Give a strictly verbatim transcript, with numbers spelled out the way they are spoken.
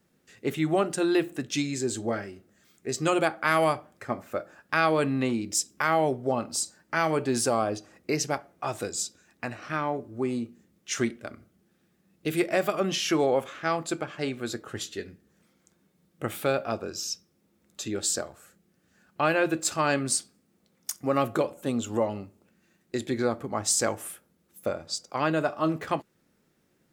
If you want to live the Jesus way, it's not about our comfort, our needs, our wants, our desires. It's about others and how we treat them. If you're ever unsure of how to behave as a Christian, prefer others to yourself. I know the times when I've got things wrong is because I put myself first. I know that uncomfortable